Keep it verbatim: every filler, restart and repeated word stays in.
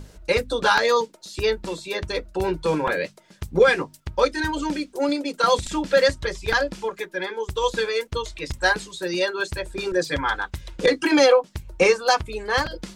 en tu dial ciento siete punto nueve. Bueno, hoy tenemos un, un invitado súper especial porque tenemos dos eventos que están sucediendo este fin de semana. El primero es la final